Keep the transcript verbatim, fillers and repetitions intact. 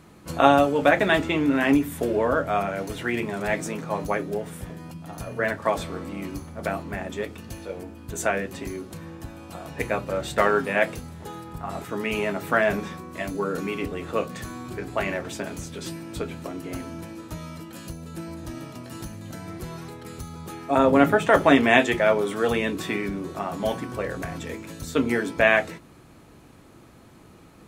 Uh, well, back in nineteen ninety-four, uh, I was reading a magazine called White Wolf, uh, ran across a review about Magic, so decided to uh, pick up a starter deck uh, for me and a friend, and we're immediately hooked. We've been playing ever since. Just such a fun game. Uh, when I first started playing Magic, I was really into uh, multiplayer Magic. Some years back,